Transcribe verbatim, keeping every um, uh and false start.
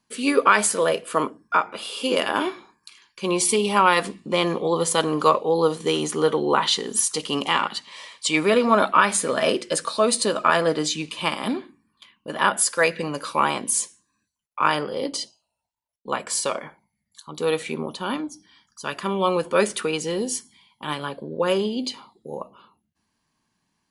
If you isolate from up here, can you see how I've then all of a sudden got all of these little lashes sticking out? So you really want to isolate as close to the eyelid as you can without scraping the client's eyelid, like so. I'll do it a few more times. So I come along with both tweezers and I like wade or